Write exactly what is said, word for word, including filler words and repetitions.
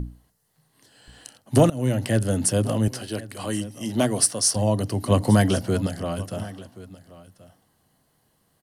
Van-e olyan kedvenced, amit hogyha, ha így, így megosztasz a hallgatókkal, akkor meglepődnek rajta?